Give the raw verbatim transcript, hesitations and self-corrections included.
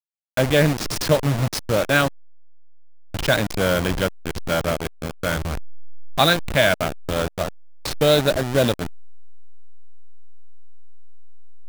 against Tottenham Hotspur. Now, I was chatting to Lee Judge today about this, and I was saying, like, I don't care about Spurs. Like, Spurs are irrelevant.